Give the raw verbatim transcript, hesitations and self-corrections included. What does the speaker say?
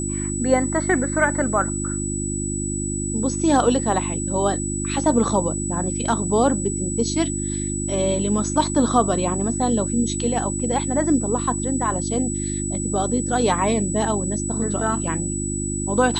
بينتشر بسرعة البرق. بصي هقولك على حاجة، هو حسب الخبر، يعني في أخبار بتنتشر آه لمصلحة الخبر، يعني مثلا لو في مشكلة أو كده احنا لازم نطلعها ترند علشان آه، تبقى قضية رأي عام بقى والناس تاخد رأي، بالظبط. يعني موضوع